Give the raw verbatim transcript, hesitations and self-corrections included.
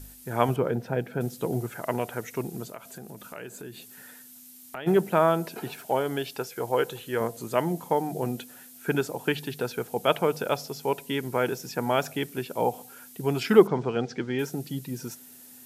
Wir haben so ein Zeitfenster ungefähr anderthalb Stunden bis achtzehn Uhr dreißig eingeplant. Ich freue mich, dass wir heute hier zusammenkommen und finde es auch richtig, dass wir Frau Berthold zuerst das Wort geben, weil es ist ja maßgeblich auch die Bundesschülerkonferenz gewesen, die dieses